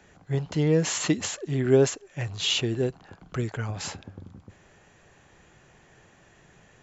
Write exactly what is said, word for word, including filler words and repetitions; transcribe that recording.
windier seats areas and shaded playgrounds